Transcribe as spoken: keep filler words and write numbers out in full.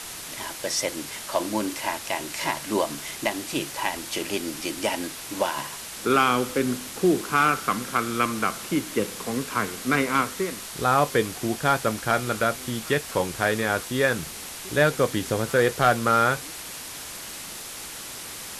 เปอร์เซ็นต์ ของมูลค่าการค้ารวมดังที่ท่านจุลินทร์ยืนยันว่าลาวเป็นคู่ค้าสำคัญลำดับที่เจ็ดของไทยในอาเซียนลาวเป็นคู่ค้าสำคัญลำดับที่เจ็ดของไทยในอาเซียนแล้วก็ปีสองพันสิบเอ็ดผ่านมา